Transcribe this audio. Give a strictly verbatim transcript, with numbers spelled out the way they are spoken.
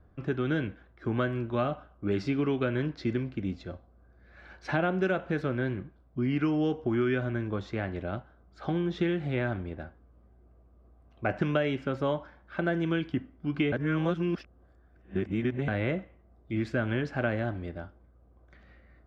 태도는 교만과 외식으로 가는 지름길이죠. 사람들 앞에서는 의로워 보여야 하는 것이 아니라 성실해야 합니다. 맡은 바에 있어서 하나님을 기쁘게 하는 것은 일상을 살아야 합니다.